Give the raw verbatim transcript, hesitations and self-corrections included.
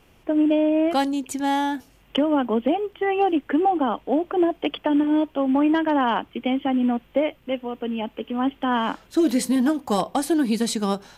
とみです。こんにちは。今日は午前中より雲が多くなってきたなと思いながら自転車に乗ってレポートにやってきました。そうですね、なんか朝の日差しが